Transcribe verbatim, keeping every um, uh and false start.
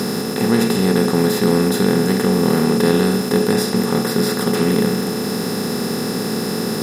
Ich möchte hier der Kommission zur Entwicklung neuer Modelle der besten Praxis gratulieren.